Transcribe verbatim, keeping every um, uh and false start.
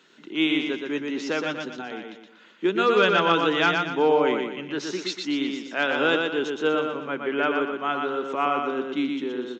It is the twenty-seventh night. You know, when I was a young boy in the sixties, I heard this term from my beloved mother, father, teachers,